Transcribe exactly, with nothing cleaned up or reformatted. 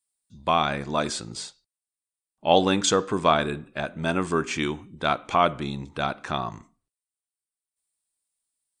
by license. All links are provided at men of virtue dot podbean dot com.